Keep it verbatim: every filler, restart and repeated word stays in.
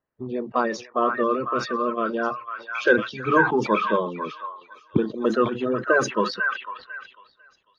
Proszę państwa, do represjonowania wszelkich ruchów ochronnych. My to widzimy w ten sposób